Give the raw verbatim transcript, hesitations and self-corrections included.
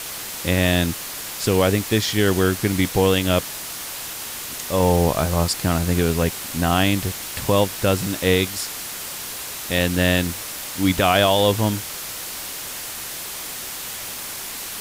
And so I think this year we're going to be boiling up, oh, I lost count. I think it was like nine to twelve dozen eggs. And then we dye all of them.